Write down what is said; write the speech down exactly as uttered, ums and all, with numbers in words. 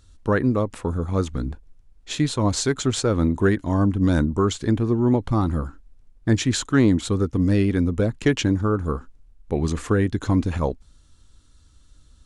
brightened up for her husband. She saw six or seven great armed men burst into the room upon her, and she screamed so that the maid in the back kitchen heard her, but was afraid to come to help.